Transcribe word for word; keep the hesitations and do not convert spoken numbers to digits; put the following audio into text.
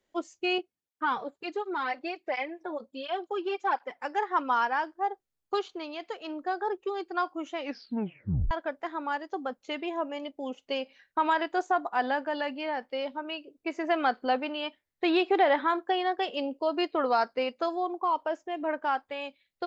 उसके हाँ, उसके जो माँ पेरेंट होती है वो ये चाहते हैं, अगर हमारा घर खुश नहीं है तो इनका घर क्यों इतना खुश है, इसलिए प्यार करते हैं। हमारे तो बच्चे भी हमें नहीं पूछते, हमारे तो सब अलग अलग ही रहते हैं, हमें किसी से मतलब ही नहीं है, तो ये क्यों रह रहे हैं? हम कहीं ना कहीं इनको भी तुड़वाते हैं, तो वो उनको आपस में भड़काते हैं।